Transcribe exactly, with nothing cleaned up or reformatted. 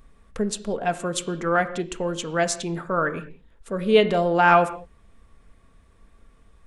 Principal efforts were directed towards arresting Hurry, for he had to allow